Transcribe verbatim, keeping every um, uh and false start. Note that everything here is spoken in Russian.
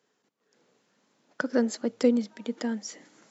как танцевать теннис были танцы